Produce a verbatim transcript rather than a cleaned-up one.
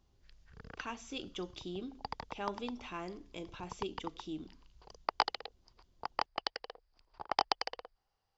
Parsick Joaquim, Kelvin Tan and Parsick Joaquim.